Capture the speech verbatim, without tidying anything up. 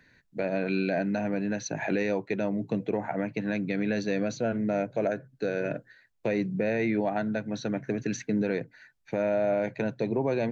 بل لأنها مدينة ساحلية وكده، وممكن تروح أماكن هناك جميلة زي مثلا قلعة آه، قايتباي، وعندك مثلا مكتبة الإسكندرية. فكانت تجربة جميلة.